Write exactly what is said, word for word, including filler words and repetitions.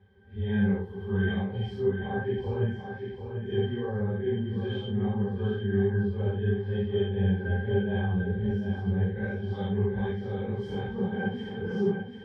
piano for free on Facebook Marketplace. If you are a good musician, you want to push your ears, but I did take it and uh, cut it down to pieces and make that just like a little like that.